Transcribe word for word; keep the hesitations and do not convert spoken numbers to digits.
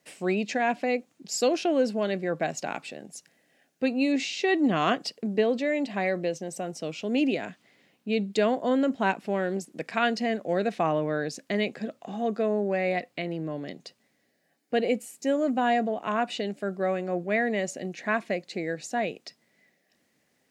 free traffic, social is one of your best options. But you should not build your entire business on social media. You don't own the platforms, the content, or the followers, and it could all go away at any moment. But it's still a viable option for growing awareness and traffic to your site.